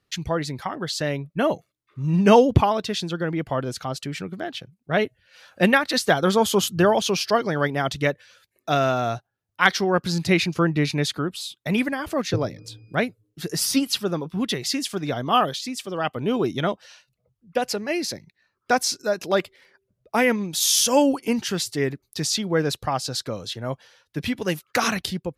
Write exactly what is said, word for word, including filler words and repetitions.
parties in Congress saying, no, no politicians are going to be a part of this constitutional convention, right? And not just that, there's also they're also struggling right now to get uh, actual representation for indigenous groups and even Afro-Chileans, right? Seats for the Mapuche, seats for the Aymara, seats for the Rapa Nui, you know? That's amazing. That's that like, I am so interested to see where this process goes. You know, the people, they've got to keep up